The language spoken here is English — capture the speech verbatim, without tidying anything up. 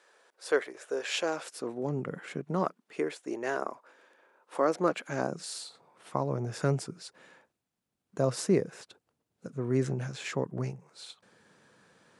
Certes, the shafts of wonder should not pierce thee now, forasmuch as, following the senses, thou seest that the reason has short wings.